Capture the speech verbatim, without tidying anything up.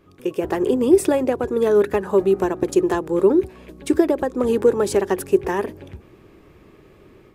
Kegiatan ini selain dapat menyalurkan hobi para pecinta burung, juga dapat menghibur masyarakat sekitar